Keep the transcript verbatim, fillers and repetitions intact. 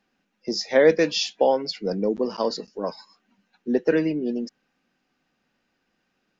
His heritage spawns from the noble house of Roch, literally meaning